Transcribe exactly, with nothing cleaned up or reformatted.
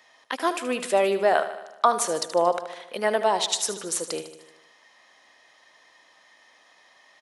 "I can't read very well," answered Bob in an abashed simplicity.